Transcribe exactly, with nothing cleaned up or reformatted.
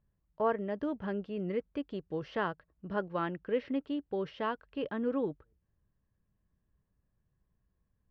और नदुभंगी नृत्य की पोशाक भगवान कृष्ण की पोशाक के अनुरूप।